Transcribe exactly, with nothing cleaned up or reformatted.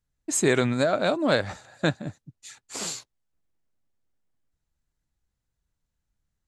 Terceiro, né? É ou não é?